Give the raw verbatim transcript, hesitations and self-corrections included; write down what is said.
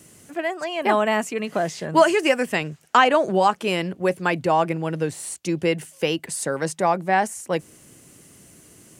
confidently and yeah. no one asks you any questions. Well, here's the other thing. I don't walk in with my dog in one of those stupid fake service dog vests. Like,